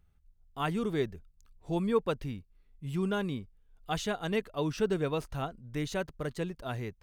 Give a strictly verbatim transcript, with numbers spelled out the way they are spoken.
Ayurveda, homeopathy, Unani अशा अनेक औषधव्यवस्था देशात प्रचलित आहेत.